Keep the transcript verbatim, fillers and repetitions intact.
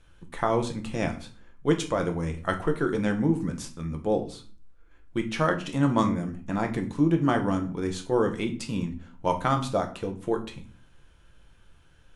cows and calves, which, by the way, are quicker in their movements than the bulls. We charged in among them, and I concluded my run with a score of eighteen, while Comstock killed fourteen.